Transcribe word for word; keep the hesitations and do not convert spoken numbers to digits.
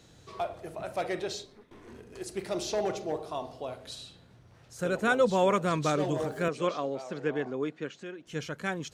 سەرەتا لەو باوەڕەدان بارودۆخەکە زۆر ئاڵۆزتر دەبێت لەوەی پێشتر کێشەکانیش